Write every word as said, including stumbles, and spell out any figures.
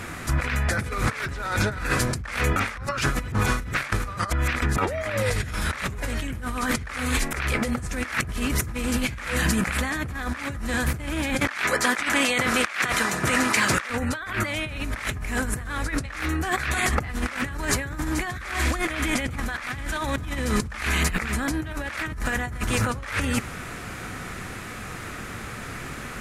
That feels good, John John. Thank you, Lord, giving the strength that keeps me. I mean, it's like I'm worth nothing. Without you being in me, I don't think I would know my name. Cause I remember back when I was younger, when I didn't have my eyes on you. I was under attack, but I thank you for keeping